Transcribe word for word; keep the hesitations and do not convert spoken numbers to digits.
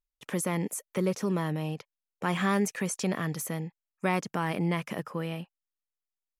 presents The Little Mermaid by Hans Christian Andersen, read by Nneka Okoye.